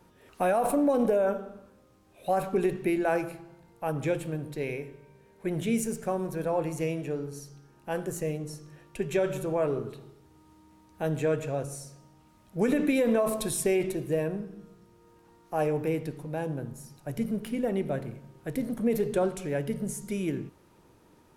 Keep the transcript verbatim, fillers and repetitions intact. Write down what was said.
I often wonder, what will it be like on Judgment Day when Jesus comes with all his angels and the saints to judge the world and judge us? Will it be enough to say to them, I obeyed the commandments, I didn't kill anybody, I didn't commit adultery, I didn't steal?